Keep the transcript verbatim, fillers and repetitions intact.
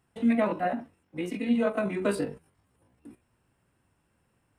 इसमें क्या होता है, बेसिकली जो आपका म्यूकस है